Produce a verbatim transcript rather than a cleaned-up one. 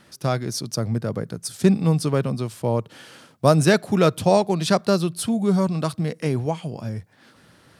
Tage ist, sozusagen Mitarbeiter zu finden und so weiter und so fort. War ein sehr cooler Talk und ich habe da so zugehört und dachte mir, ey, wow, ey.